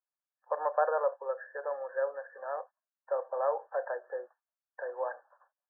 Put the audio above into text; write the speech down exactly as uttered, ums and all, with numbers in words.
Forma part de la col·lecció del Museu Nacional del Palau a Taipei, Taiwan.